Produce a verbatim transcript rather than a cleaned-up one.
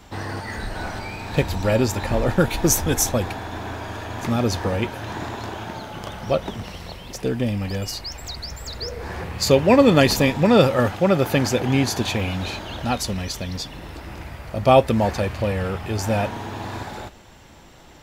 Picked red as the color because it's like it's not as bright, but it's their game, I guess. So one of the nice things, one of the or one of the things that needs to change, not so nice things, about the multiplayer is that